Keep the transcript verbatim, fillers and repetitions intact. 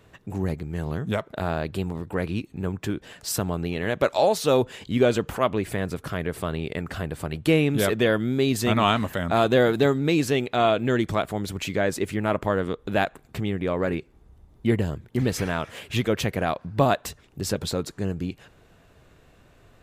Greg Miller. Yep. Uh, Game Over Greggy, known to some on the internet. But also, you guys are probably fans of Kind of Funny and Kind of Funny Games. Yep. They're amazing. I know, I'm a fan. Uh, they're, they're amazing uh, nerdy platforms, which you guys, if you're not a part of that community already, you're dumb. You're missing out. You should go check it out. But this episode's going to be